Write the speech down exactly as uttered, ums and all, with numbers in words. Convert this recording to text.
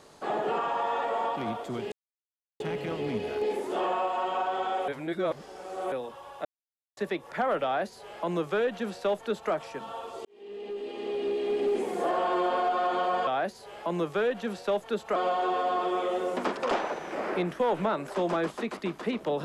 To attack Elmina. A Pacific paradise on the verge of self-destruction. On the verge of self-destruction. In twelve months, almost sixty people